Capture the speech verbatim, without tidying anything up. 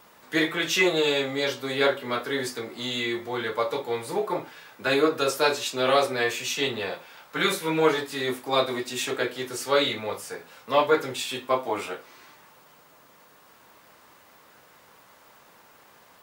Переключение между ярким, отрывистым и более потоковым звуком дает достаточно разные ощущения. Плюс вы можете вкладывать еще какие-то свои эмоции, но об этом чуть-чуть попозже.